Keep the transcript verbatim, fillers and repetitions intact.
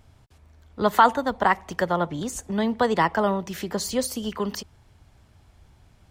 La falta de pràctica de l'avís no impedirà que la notificació sigui considerada.